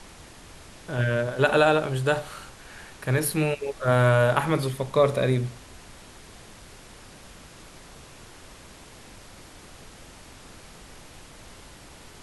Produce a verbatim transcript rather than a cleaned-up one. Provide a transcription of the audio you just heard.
آه لا لا لا، مش ده. كان اسمه آه احمد ذو الفقار تقريبا.